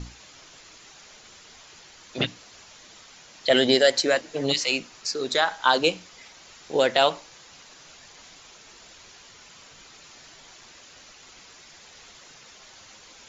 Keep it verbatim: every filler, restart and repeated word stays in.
चलो ये तो अच्छी बात है, तुमने सही सोचा। आगे वो हटाओ।